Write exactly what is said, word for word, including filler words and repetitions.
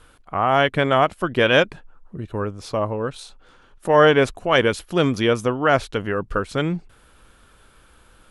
"I cannot forget it," retorted the Sawhorse, "for it is quite as flimsy as the rest of your person."